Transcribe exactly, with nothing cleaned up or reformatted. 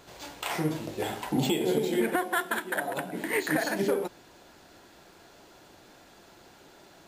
身体呀，你也是学呀，